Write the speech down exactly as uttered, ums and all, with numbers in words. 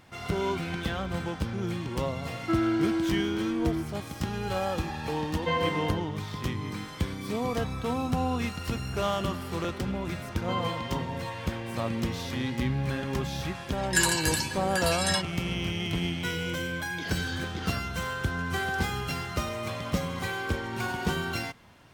今夜の僕は宇宙をさすらうほうき星、それともいつかのそれともいつかの寂しい目をした酔っ払い、